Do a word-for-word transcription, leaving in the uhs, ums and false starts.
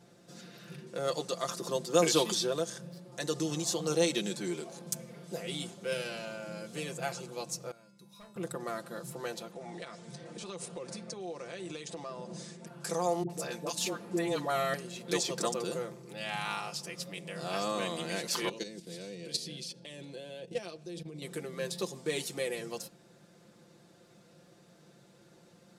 Uh, op de achtergrond wel Precies. zo gezellig. En dat doen we niet zonder reden natuurlijk. Nee, we willen het eigenlijk wat uh, toegankelijker maken voor mensen om ja, eens wat over politiek te horen. Hè? Je leest normaal de krant en dat soort dingen, maar je ziet lees je krant, ook, uh, ja, steeds minder. Oh, niet ja, meer ik schrok even. Ja, ja, Precies. Ja. En uh, ja, op deze manier kunnen we mensen toch een beetje meenemen wat